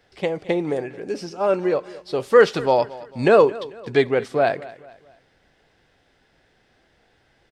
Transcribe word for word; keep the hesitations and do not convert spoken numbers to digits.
Campaign management. This is unreal. So first of all, note the big red flag.